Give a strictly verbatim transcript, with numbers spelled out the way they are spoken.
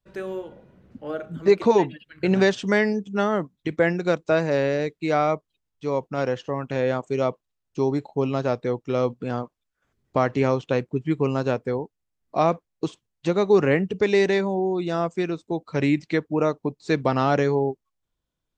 हो और हमें देखो, कितना इन्वेस्टमेंट करना चाहिए? इन्वेस्टमेंट ना डिपेंड करता है कि आप जो अपना रेस्टोरेंट है या फिर आप जो भी खोलना चाहते हो, क्लब या पार्टी हाउस टाइप कुछ भी खोलना चाहते हो, आप उस जगह को रेंट पे ले रहे हो या फिर उसको खरीद के पूरा खुद से बना रहे हो,